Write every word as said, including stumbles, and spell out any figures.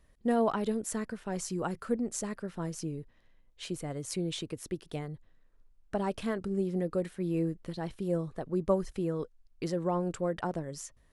"No, I don't sacrifice you. I couldn't sacrifice you," she said as soon as she could speak again. "But I can't believe in a good for you that I feel, that we both feel, is a wrong toward others."